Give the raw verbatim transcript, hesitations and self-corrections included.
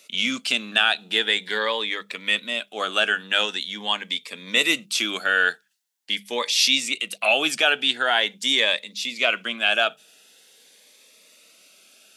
you cannot give a girl your commitment or let her know that you want to be committed to her before she's, it's always got to be her idea and she's got to bring that up.